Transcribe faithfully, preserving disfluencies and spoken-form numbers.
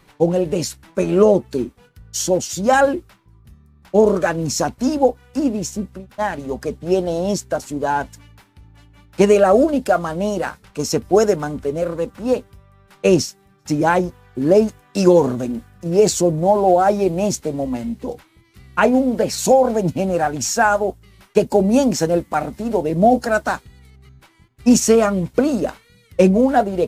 con el despelote social, organizativo y disciplinario que tiene esta ciudad, que de la única manera que se puede mantener de pie es si hay ley y orden, y eso no lo hay en este momento. Hay un desorden generalizado que comienza en el Partido Demócrata y se amplía en una dirección